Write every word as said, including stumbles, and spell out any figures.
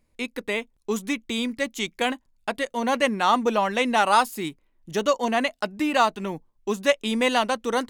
ਇੱਕ ਤੇ ਉਸ ਦੀ ਟੀਮ 'ਤੇ ਚੀਕਣ ਅਤੇ ਉਨ੍ਹਾਂ ਦੇ ਨਾਮ ਬੁਲਾਉਣ ਲਈ ਨਾਰਾਜ਼ ਸੀ ਜਦੋਂ ਉਨ੍ਹਾਂ ਨੇ ਅੱਧੀ ਰਾਤ ਨੂੰ ਉਸ ਦੇ ਈਮੇਲਾਂ ਦਾ ਤੁਰੰਤ